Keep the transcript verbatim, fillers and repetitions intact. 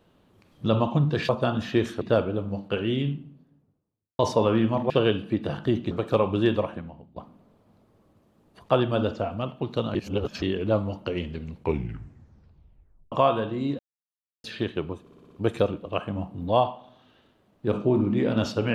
لما كنت أشتغل عن الشيخ تابع للموقعين، اتصل بي مرة شغل في تحقيق بكر أبو زيد رحمه الله، فقال لي ماذا تعمل؟ قلت أنا أشتغل في إعلام موقعين لابن القيم. قال لي الشيخ بكر رحمه الله يقول لي أنا سمعت